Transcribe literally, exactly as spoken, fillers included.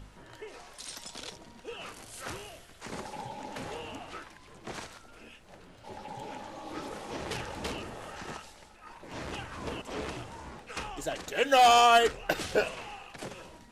Is that denied?